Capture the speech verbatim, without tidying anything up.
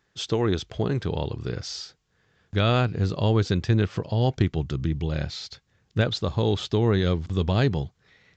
story is pointing to all of this. God has always intended for all people to be blessed. That's the whole story of the Bible.